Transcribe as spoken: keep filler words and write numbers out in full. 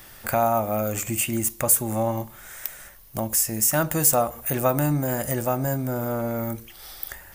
car euh, je l'utilise pas souvent. Donc c'est c'est un peu ça. Elle va même, elle va même euh,